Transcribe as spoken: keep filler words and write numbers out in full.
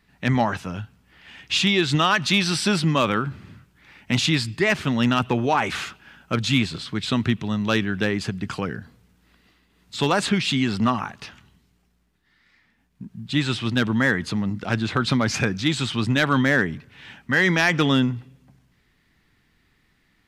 and Martha. She is not Jesus' mother, and she is definitely not the wife of Jesus, which some people in later days have declared. So that's who she is not. Jesus was never married. Someone, I just heard somebody say that. Jesus was never married. Mary Magdalene